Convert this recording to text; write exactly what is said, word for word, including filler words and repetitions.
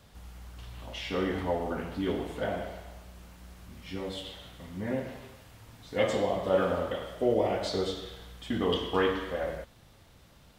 I'll show you how we're going to deal with that in just a minute. So that's a lot better now. I've got full access to those brake pads.